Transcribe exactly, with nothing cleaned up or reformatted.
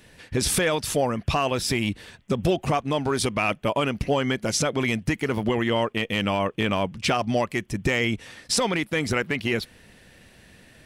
his failed foreign policy. The bullcrap numbers about the unemployment, that's not really indicative of where we are in, in our in our job market today. So many things that I think he has